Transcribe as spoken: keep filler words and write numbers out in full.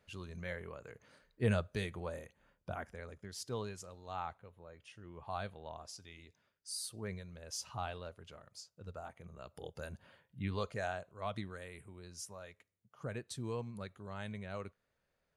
Julian Merryweather in a big way back there. Like there still is a lack of like true high velocity swing and miss, high leverage arms at the back end of that bullpen. You look at Robbie Ray, who is like, credit to him, like grinding out